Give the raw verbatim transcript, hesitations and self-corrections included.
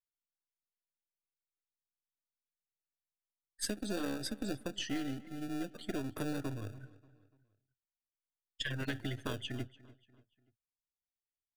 Sai cosa, sai cosa faccio? Io li, li macchino un po' alla romana. Cioè, non è che li faccio, li,